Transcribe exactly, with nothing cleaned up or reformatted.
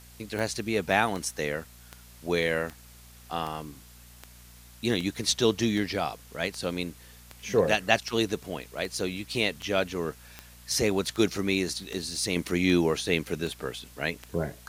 I think there has to be a balance there where, um, you know, you can still do your job, right? So, I mean, sure, that that's really the point, right? So you can't judge or say what's good for me is is the same for you or same for this person, right? Right.